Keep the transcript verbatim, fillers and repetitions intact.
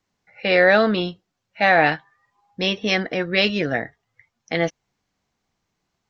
Hiromi Hara made him a regular and a